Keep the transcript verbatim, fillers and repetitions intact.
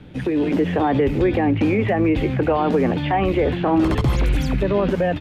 We, we decided we're going to use our music for God, we're going to change our songs. It was about